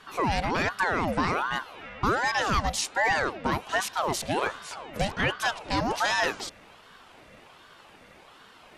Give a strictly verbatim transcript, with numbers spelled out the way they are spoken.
For an outdoor environment, already have it spoiled by pesky mosquitoes, the Arctic M Ks.